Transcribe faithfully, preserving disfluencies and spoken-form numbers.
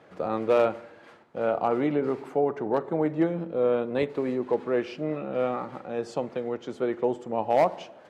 And uh, uh, I really look forward to working with you. Uh, NATO E U cooperation uh, is something which is very close to my heart.